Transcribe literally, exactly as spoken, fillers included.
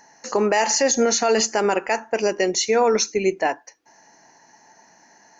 converses no sol estar marcat per la tensió o l'hostilitat.